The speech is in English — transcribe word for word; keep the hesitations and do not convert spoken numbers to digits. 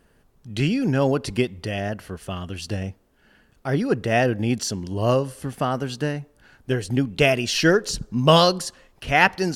Do you know what to get Dad for Father's Day? Are you a dad who needs some love for Father's Day? There's new daddy shirts, mugs, captain's